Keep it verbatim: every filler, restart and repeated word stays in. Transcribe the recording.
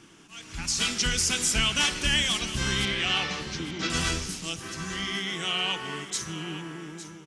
Passengers set sail that day on a three-hour tour, a three-hour tour.